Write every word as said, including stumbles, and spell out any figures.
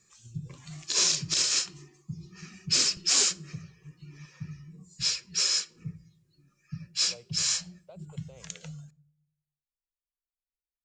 Like, that's the thing.